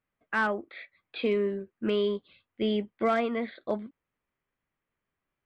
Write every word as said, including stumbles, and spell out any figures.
out to me the brightness of